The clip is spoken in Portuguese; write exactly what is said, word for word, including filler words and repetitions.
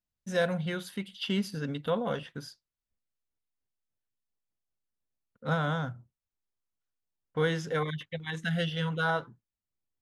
Eram rios fictícios e mitológicos. Ah, pois eu acho que é mais na região da.